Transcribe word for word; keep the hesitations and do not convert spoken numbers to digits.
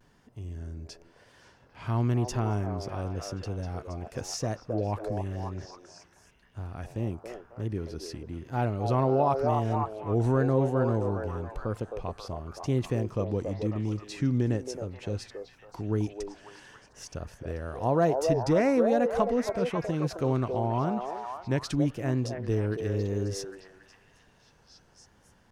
And how many times I listened to that on a cassette Walkman, uh, I think. Maybe it was a C D. I don't know. It was on a Walkman over and over and over again. Perfect pop songs. Teenage Fan Club, What You Do to Me. Two minutes of just great stuff there. All right. Today, we had a couple of special things going on. Next weekend, there is